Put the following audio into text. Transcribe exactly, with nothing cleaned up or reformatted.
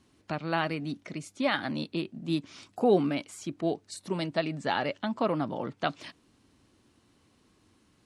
parlare di cristiani e di come si può strumentalizzare ancora una volta